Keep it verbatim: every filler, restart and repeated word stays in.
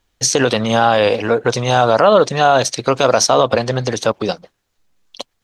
Este lo tenía, eh, lo, lo tenía agarrado, lo tenía, este, creo que abrazado, aparentemente lo estaba cuidando.